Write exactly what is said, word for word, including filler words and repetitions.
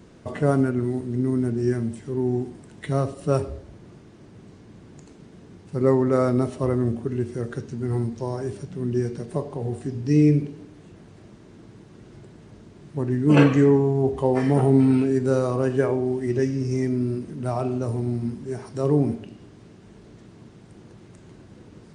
كان المؤمنون لينفروا كافة فلولا نفر من كل فرقة منهم طائفة ليتفقهوا في الدين ولينذروا قومهم إذا رجعوا إليهم لعلهم يحذرون.